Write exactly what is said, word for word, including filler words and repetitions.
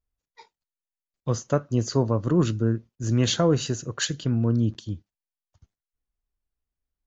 "Ostatnie słowa wróżby zmieszały się z okrzykiem Moniki."